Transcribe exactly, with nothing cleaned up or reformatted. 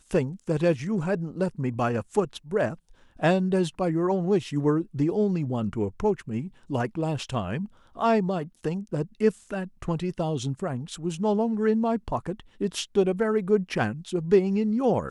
think that as you hadn't left me by a foot's breadth, and as by your own wish you were the only one to approach me, like last time, I might think that if that twenty thousand francs was no longer in my pocket, it stood a very good chance of being in yours.